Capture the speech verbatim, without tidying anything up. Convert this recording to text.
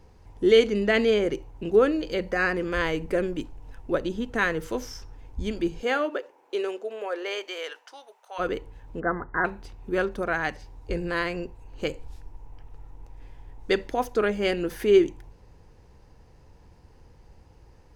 leydi daneeri ngonni e daani maayi Gambi waɗi hitaani fof yimɓe heewɓe ina ngummo leyɗeele tuubakooɓe ngam arde weltoraade e naange he ɓe poftoro heen no feewi